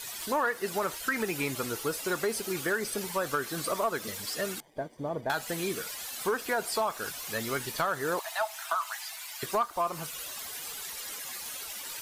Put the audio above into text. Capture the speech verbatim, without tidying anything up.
Lorent is one of three minigames on this list that are basically very simplified versions of other games, and that's not a bad thing either. First you had Soccer, then you had Guitar Hero, and now Kart Racing. If Rock Bottom has...